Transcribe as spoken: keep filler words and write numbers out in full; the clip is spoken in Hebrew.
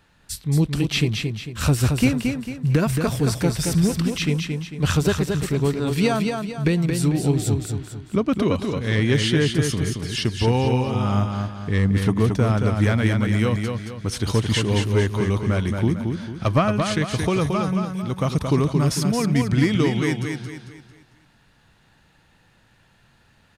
סמוטריצ'ים חזקים, דווקא חוזקת הסמוטריצ'ים מחזקת את מפלגות הלוויין, בין אם זו או זו. לא בטוח. יש תסריט שבו מפלגות הלוויין הימניות מצליחות לשאוב קולות מהליכוד, אבל שכחול לבן לוקחת קולות מהשמאל מבלי להוריד